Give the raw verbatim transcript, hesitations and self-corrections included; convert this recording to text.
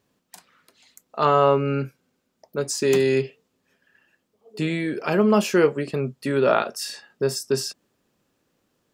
Um, let's see. Do you? I'm not sure if we can do that. This this.